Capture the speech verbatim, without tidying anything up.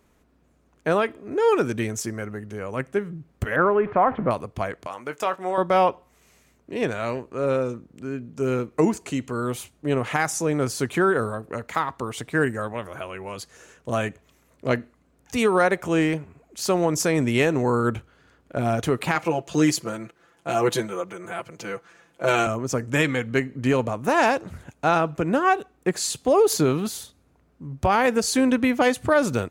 And, like, no one at the D N C made a big deal. Like, they've barely talked about the pipe bomb. They've talked more about, you know, uh, the the Oath Keepers, you know, hassling a security or a, a cop or security guard, whatever the hell he was. Like, like theoretically, someone saying the N-word uh, to a Capitol policeman, uh, which ended up didn't happen too. Uh, it's like they made a big deal about that, uh, but not explosives by the soon-to-be vice president.